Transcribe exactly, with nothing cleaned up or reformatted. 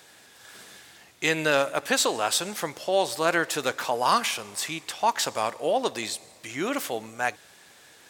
In the epistle lesson from Paul's letter to the Colossians, he talks about all of these beautiful mag-